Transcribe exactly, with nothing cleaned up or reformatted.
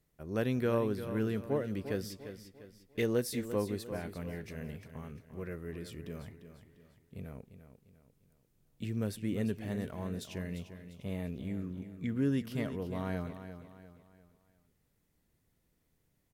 letting go is really important because it lets you focus back on your journey, on whatever it is you're doing. You know, you must be independent on this journey, and you you really can't rely on